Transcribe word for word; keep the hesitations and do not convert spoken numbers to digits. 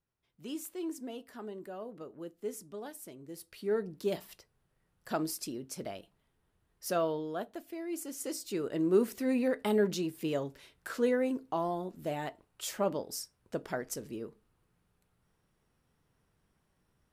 These things may come and go, but with this blessing, this pure gift comes to you today. So let the fairies assist you and move through your energy field, clearing all that troubles the parts of you.